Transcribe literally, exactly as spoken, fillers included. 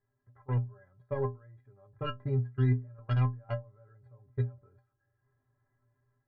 program, celebration on thirteenth Street and around the Iowa Veterans Home campus.